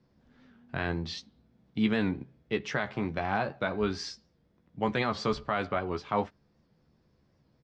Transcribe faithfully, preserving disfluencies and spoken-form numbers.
And even it tracking that, that was one thing I was so surprised by was how